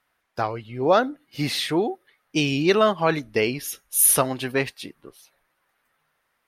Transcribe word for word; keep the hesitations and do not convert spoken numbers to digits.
Taoyuan, Rishu e Ilan Holidays são divertidos.